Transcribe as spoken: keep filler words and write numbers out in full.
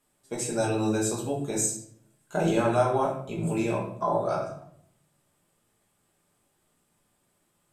inspeccionar uno de esos buques, cayó al agua y murió ahogado.